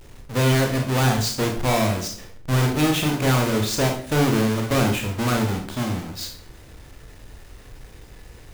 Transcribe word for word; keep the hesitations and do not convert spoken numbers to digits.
There at last they paused, where an ancient gallows sat fingering a bunch of mighty keys.